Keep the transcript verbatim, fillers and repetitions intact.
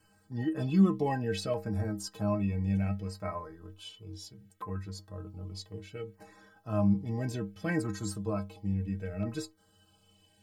And you were born yourself in Hants County in the Annapolis Valley, which is a gorgeous part of Nova Scotia, um, in Windsor Plains, which was the Black community there. And I'm just